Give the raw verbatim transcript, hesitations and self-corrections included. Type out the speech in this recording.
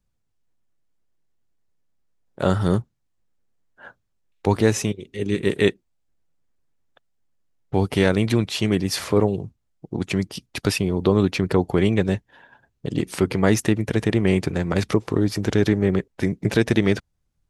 Aham. Porque assim, ele, e- e- porque além de um time, eles foram o time que, tipo assim, o dono do time que é o Coringa, né? Ele foi o que mais teve entretenimento, né? Mais propôs entretenimento, entretenimento